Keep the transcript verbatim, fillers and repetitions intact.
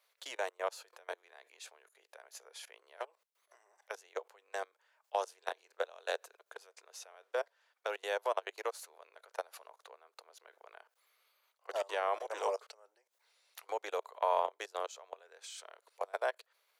kívánja azt, hogy te megvilágíts mondjuk egy természetes fénnyel. Ezért jobb, hogy nem az világít bele a el é dé közvetlenül a szemedbe, mert ugye vannak, akik rosszul vannak a telefonoktól, nem tudom, ez megvan-e. Hogy nem, ugye a mobilok, mobilok a bizonyos AMOLED-es panelek,